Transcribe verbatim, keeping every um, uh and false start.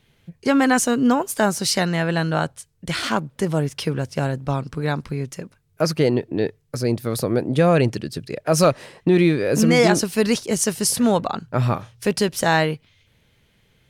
Ja men alltså någonstans så känner jag väl ändå att det hade varit kul att göra ett barnprogram på YouTube. Alltså okej, nu, nu, alltså inte för vad som, men gör inte du typ det? Alltså, nu är det ju, alltså, Nej, du... alltså, för, alltså för små barn. Aha. För typ så här,